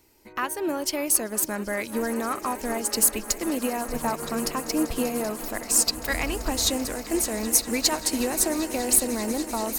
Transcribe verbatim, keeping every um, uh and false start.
As a military service member, you are not authorized to speak to the media without contacting P A O first. For any questions or concerns, reach out to U S Army Garrison Random Falls